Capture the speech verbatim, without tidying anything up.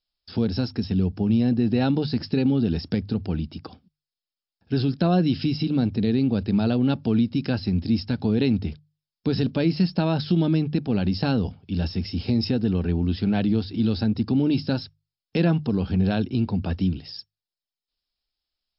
fuerzas que se le oponían desde ambos extremos del espectro político. Resultaba difícil mantener en Guatemala una política centrista coherente, pues el país estaba sumamente polarizado y las exigencias de los revolucionarios y los anticomunistas eran por lo general incompatibles.